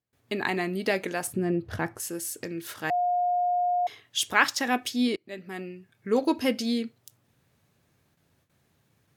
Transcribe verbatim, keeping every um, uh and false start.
in einer niedergelassenen Praxis in Freiburg. Sprachtherapie nennt man Logopädie.